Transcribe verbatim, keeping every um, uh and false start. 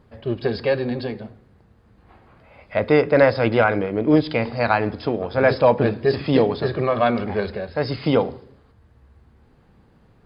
Du vil betale skat i dine indtægter? Ja, det, den er jeg så ikke lige regnet med, men uden skat har jeg regnet på to år, så lad os stoppe det til fire år. Så. Det skal du nok regne med, at du betaler skat. Så lad os sige fire år.